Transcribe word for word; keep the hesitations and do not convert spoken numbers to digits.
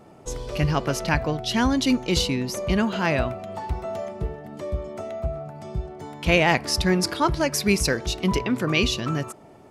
can help us tackle challenging issues in Ohio. K X turns complex research into information that's